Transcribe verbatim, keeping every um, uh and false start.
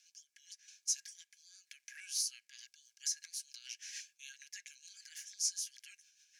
propose ces trois points de plus par rapport au précédent sondage. Et à noter que moins d'un Français sur deux